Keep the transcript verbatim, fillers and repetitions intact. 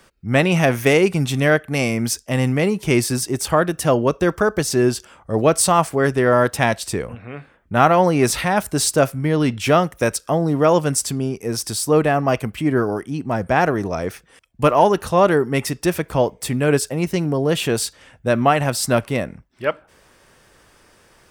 Many have vague and generic names, and in many cases, it's hard to tell what their purpose is or what software they are attached to. Mm-hmm. Not only is half the stuff merely junk that's only relevance to me is to slow down my computer or eat my battery life, but all the clutter makes it difficult to notice anything malicious that might have snuck in. Yep.